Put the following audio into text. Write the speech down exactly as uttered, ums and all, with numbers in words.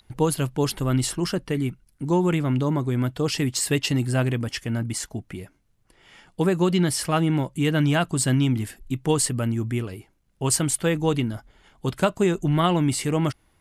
Pozdrav poštovani slušatelji, govori vam Domagoj Matošević, svećenik Zagrebačke nadbiskupije. Ove godine slavimo jedan jako zanimljiv i poseban jubilej. osamsto je godina od kako je u malom i siromašnom